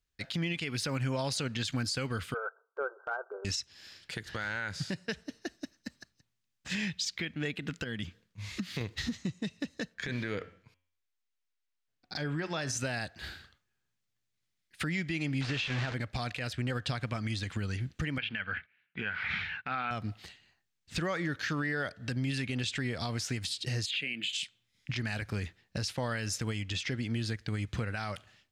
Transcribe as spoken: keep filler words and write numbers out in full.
communicate with someone who also just went sober for thirty-five days. Kicked my ass. Just couldn't make it to thirty. Couldn't do it. I realized that for you being a musician and having a podcast, we never talk about music, really. Pretty much never. Yeah. Um, throughout your career, the music industry obviously has changed dramatically as far as the way you distribute music, the way you put it out,